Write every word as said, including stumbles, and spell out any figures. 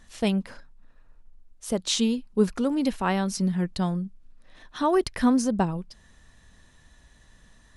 Think, said she, with gloomy defiance in her tone, how it comes about.